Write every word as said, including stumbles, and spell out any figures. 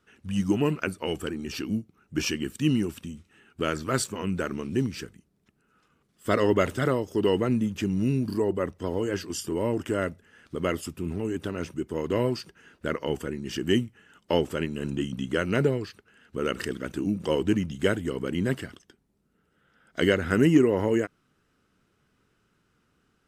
بیگمان از آفرینش او به شگفتی می‌افتی و از وصف آن درمانده می‌شوی. فرابرتر خداوندی که مور را بر پاهایش استوار کرد و بر ستونهای تنش به پا داشت، در آفرینش وی آفریننده‌ای دیگر نداشت و در خلقت او قادری دیگر یاوری نکرد. اگر همه راه‌های